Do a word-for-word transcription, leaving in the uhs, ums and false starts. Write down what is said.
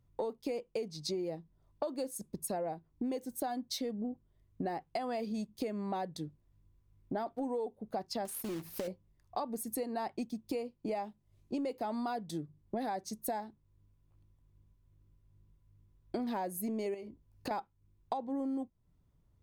oke ejije ya, o gosipụtara mmetụta nchegbu na enweghị ike mmadụ na mkpụrụ okwu kachasị mfe. Ọ bụ site na ikike ya ime ka mmadụ weghachita nhazi mere ka ọ bụrụ nnukwu